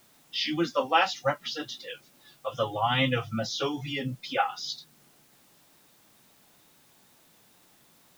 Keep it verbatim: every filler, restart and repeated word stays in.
She was the last representative of the line of Masovian Piast.